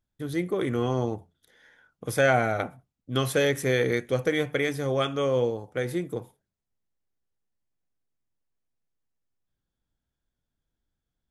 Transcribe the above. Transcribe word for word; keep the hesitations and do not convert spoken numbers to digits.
cinco y no, o sea, no sé, si ¿tú has tenido experiencia jugando Play cinco?